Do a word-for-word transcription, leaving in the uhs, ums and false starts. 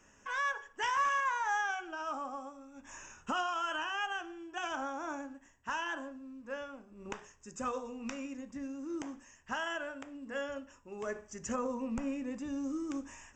Lord, I done done, I done done what you told me to do. I done done what you told me to do.